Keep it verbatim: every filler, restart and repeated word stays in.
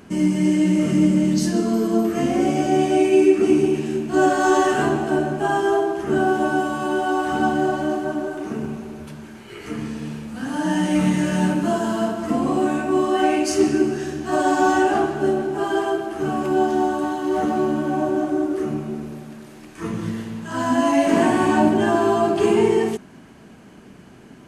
Little baby, ba-da-ba-ba-ba. I am a poor boy too, ba-da-ba-ba-ba. I have no gift.